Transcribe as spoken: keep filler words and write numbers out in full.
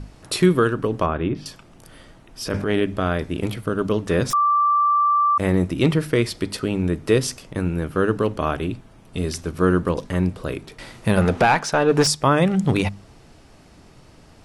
two vertebral bodies separated by the intervertebral disc, and at the interface between the disc and the vertebral body is the vertebral end plate. And on the back side of the spine, we have